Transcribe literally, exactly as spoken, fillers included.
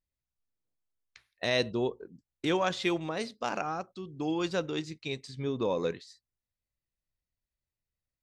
É do. Eu achei o mais barato dois a dois e quinhentos mil dólares.